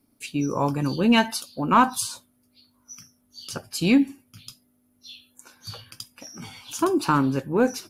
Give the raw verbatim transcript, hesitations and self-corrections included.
if you are going to wing it or not. It's up to you. Okay. Sometimes it works